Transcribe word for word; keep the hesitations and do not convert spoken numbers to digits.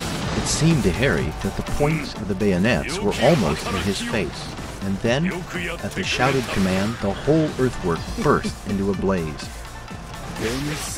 It seemed to Harry that the points of the bayonets were almost in his face, and then, at the shouted command, the whole earthwork burst into a blaze.